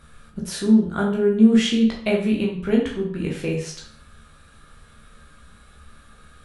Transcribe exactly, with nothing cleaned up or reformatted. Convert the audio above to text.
But soon, under a new sheet, every imprint would be effaced.